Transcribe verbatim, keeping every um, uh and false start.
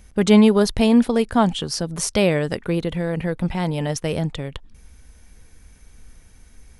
Virginia was painfully conscious of the stare that greeted her and her companion as they entered.